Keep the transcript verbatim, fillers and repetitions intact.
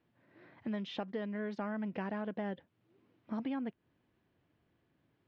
and then shoved it under his arm and got out of bed. I'll be on the